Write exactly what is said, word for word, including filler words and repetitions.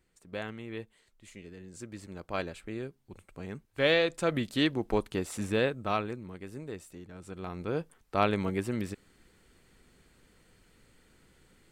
beğenmeyi ve düşüncelerinizi bizimle paylaşmayı unutmayın. Ve tabii ki bu podcast size Darlin Magazin desteğiyle hazırlandı. Darlin Magazin bizi